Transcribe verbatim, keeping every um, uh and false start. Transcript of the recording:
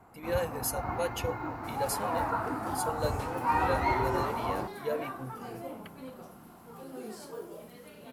Actividades de Zapacho y la zona son la agricultura, ganadería y avicultura.